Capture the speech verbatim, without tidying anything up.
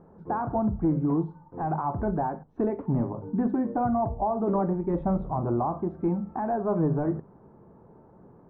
Tap on previews and after that select never. This will turn off all the notifications on the lock screen, and as a result